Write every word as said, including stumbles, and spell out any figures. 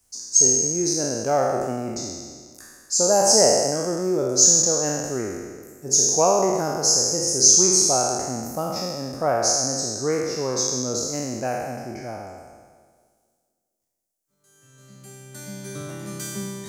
So you can use it in the dark if you need to. So that's it, an overview of the Suunto M three. It's a quality compass that hits the sweet spot between function and price, and it's a great choice for most any backcountry traveler.